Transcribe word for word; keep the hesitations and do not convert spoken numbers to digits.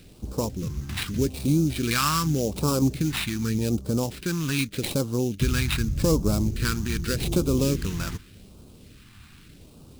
Problems which usually are more time-consuming and can often lead to several delays in program can be addressed at a local level.